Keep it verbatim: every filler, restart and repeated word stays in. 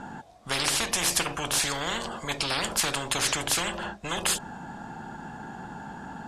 Welche Distribution mit Langzeitunterstützung nutzt